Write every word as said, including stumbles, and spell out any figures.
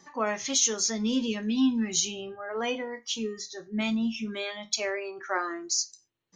Takwa officials in Idi Amin regime were later accused of many humanitarian crimes.